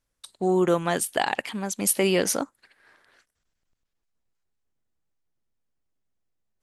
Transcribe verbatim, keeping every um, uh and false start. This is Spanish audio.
oscuro, más dark, más misterioso.